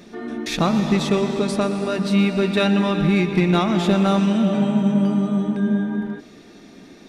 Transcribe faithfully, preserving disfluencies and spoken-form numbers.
शांति शोक सर्व जीव जन्म भीति नाशनम